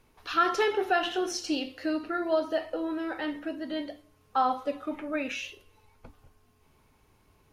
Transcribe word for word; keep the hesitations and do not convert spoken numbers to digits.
Part-time professional Steve Cooper was the owner and president of the corporation.